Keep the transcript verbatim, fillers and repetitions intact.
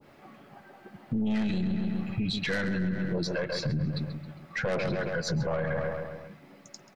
He, his German was excellent, trotting as a boy.